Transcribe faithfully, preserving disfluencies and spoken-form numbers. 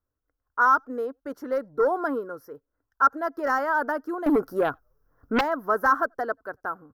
آپ نے پچھلے دو مہینوں سے اپنا کرایہ ادا کیوں نہیں کیا؟ میں وضاحت طلب کرتا ہوں۔